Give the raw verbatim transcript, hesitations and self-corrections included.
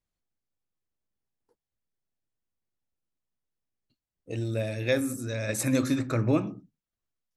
الغاز آه، ثاني اكسيد الكربون.